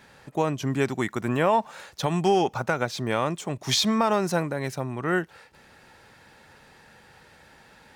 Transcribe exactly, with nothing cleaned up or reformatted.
권 준비해두고 있거든요. 전부 받아가시면 총 구십만 원 상당의 선물을